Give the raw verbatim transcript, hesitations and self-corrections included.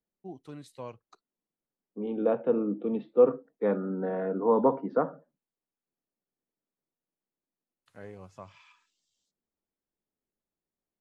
توني ستارك. مين اللي قتل توني ستارك؟ كان اللي هو باكي صح؟ ايوه صح.